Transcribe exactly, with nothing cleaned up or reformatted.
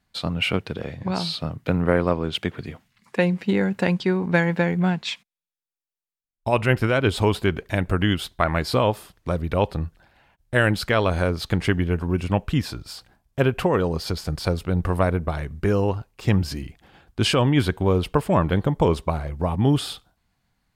on the show today. Well, it's uh, been very lovely to speak with you. Same here. Thank you very, very much. I'll Drink to That is hosted and produced by myself, Levi Dalton. Erin Scala has contributed original pieces. Editorial assistance has been provided by Bill Kimsey. The show music was performed and composed by Rob Moose.